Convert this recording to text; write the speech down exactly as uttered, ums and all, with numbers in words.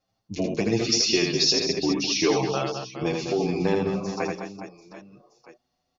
Vous bénéficiez de cette évolution, mais vous n'en faites